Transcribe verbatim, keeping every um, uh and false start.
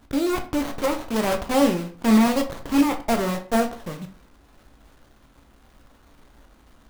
Do not distrust what I tell you, for knowledge cannot utter a falsehood.